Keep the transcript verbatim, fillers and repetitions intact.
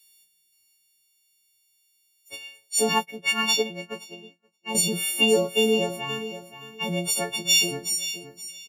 So have the confidence as you feel any of that, and then start to choose.